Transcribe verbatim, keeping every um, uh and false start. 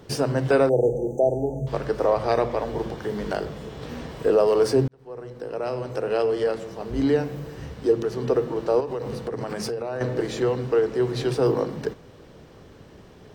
Esa meta era de reclutarlo para que trabajara para un grupo criminal. El adolescente fue reintegrado, entregado ya a su familia, y el presunto reclutador, bueno, pues permanecerá en prisión preventiva oficiosa durante